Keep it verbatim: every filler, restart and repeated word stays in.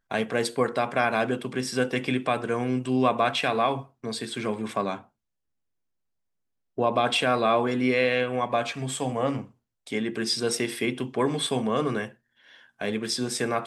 Aí para exportar para a Arábia, tu precisa ter aquele padrão do abate halal. Não sei se tu já ouviu falar. O abate halal, ele é um abate muçulmano, que ele precisa ser feito por muçulmano, né? Aí ele precisa ser